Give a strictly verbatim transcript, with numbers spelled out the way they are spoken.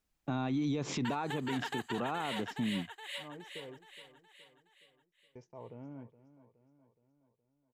Ah, e, e a cidade é bem estruturada, assim? Não, isso é, isso é, isso é, isso é. Restaurante.